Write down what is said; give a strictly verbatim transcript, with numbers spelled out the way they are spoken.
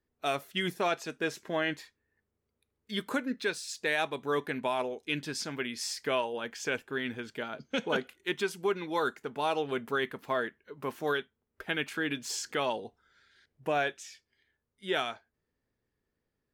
A few thoughts at this point. You couldn't just stab a broken bottle into somebody's skull like Seth Green has got. Like, it just wouldn't work. The bottle would break apart before it penetrated skull. But, yeah.